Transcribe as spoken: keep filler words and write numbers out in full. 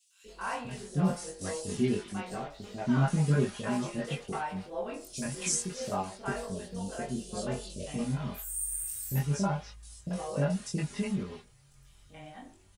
Thus, like the deities, have nothing but a general education, centered to solve the questions that we feel like taking out. And with us, that's done continually.